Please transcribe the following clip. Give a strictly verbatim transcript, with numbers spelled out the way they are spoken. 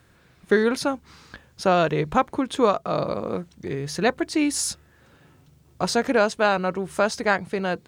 følelser. Så er det popkultur og øh, celebrities. Og så kan det også være, når du første gang finder et